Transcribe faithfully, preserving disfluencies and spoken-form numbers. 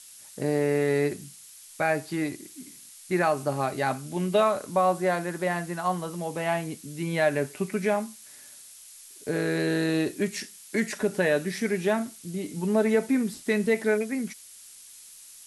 Ee, belki biraz daha, yani bunda bazı yerleri beğendiğini anladım. O beğendiğin yerleri tutacağım. Ee, üç üç kıtaya düşüreceğim. Bir, bunları yapayım, seni tekrar arayayım.